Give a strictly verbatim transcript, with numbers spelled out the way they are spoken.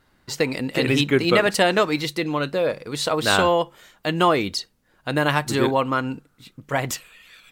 thing, and, and he, he never turned up. He just didn't want to do it. It was I was nah. so annoyed, and then I had to was do good. a one man bread.